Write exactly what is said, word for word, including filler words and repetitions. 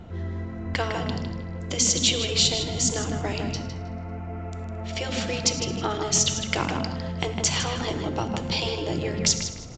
God, this situation is not right. Feel free to be honest with God and tell him about the pain that you're experiencing.